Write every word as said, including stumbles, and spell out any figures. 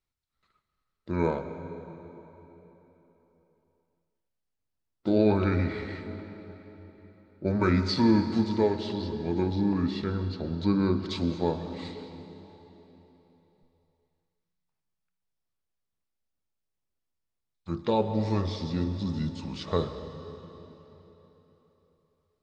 对吧？对，我每次不知道吃什么，都是先从这个出发。对，大部分时间自己煮菜。